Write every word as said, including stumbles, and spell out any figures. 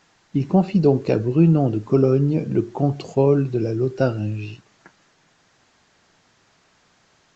Il confie donc à Brunon de Cologne le contrôle de la Lotharingie.